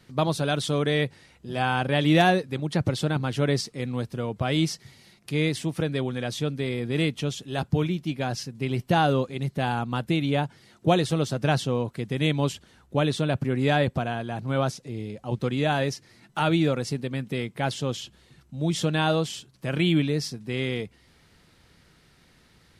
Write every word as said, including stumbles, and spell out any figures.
Vamos a hablar sobre la realidad de muchas personas mayores en nuestro país que sufren de vulneración de derechos, las políticas del Estado en esta materia, cuáles son los atrasos que tenemos, cuáles son las prioridades para las nuevas eh, autoridades. Ha habido recientemente casos muy sonados, terribles, de